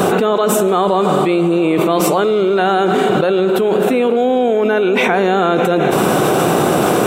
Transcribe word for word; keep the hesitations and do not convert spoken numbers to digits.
ذكر اسم ربه فصلى بل تؤثرون الحياة